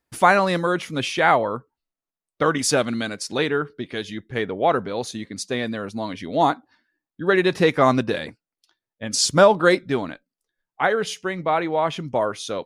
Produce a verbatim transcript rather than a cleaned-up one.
Finally emerge from the shower thirty-seven minutes later because you pay the water bill so you can stay in there as long as you want. You're ready to take on the day and smell great doing it. Irish Spring Body Wash and Bar Soap.